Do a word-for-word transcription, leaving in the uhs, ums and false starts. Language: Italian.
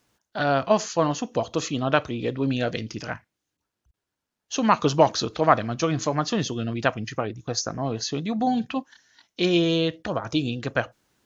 eh, offrono supporto fino ad aprile duemilaventitré. Su Marcosbox trovate maggiori informazioni sulle novità principali di questa nuova versione di Ubuntu e trovate i link per